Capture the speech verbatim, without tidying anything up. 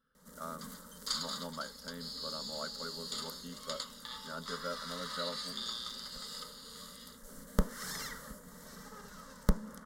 Um, not, not my team, but um, I probably was a rookie, but you know, develop, another development.